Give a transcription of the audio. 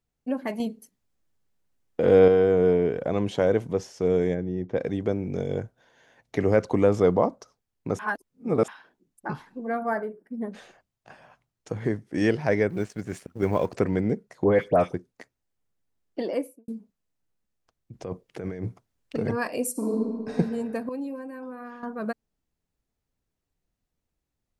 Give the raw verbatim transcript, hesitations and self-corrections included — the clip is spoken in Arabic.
له حديد. آه انا مش عارف، بس آه يعني تقريبا آه كيلوهات كلها زي بعض. بس صح. صح. صح، برافو عليك. طيب ايه الحاجة الناس بتستخدمها اكتر منك وهي بتاعتك؟ الاسم. طب تمام. اللي هو تمام. اسمي بيندهوني وانا ما ما